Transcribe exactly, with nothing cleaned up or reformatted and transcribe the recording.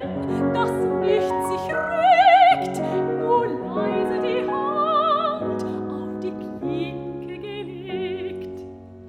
dass nichts sich regt, nur leise die Hand auf die Klinke gelegt.